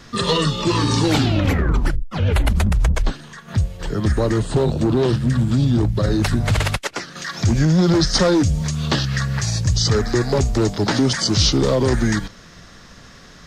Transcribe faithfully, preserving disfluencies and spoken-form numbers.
Anybody fuck with us, we real, baby. When you hear this tape, say, man, my brother missed the shit out of me.